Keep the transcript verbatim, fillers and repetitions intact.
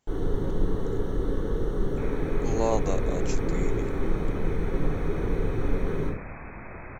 лада а четыре